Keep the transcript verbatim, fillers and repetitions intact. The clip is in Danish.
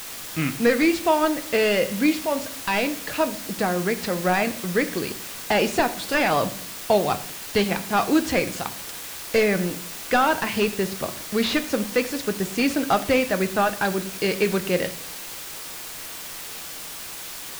Mm. Med Respawn, uh, Respawns egen comms-director Ryan Wrigley er især frustreret over det her, der har udtalt sig. Um, God, I hate this book. We shipped some fixes with the season update that we thought I would, uh, it would get it.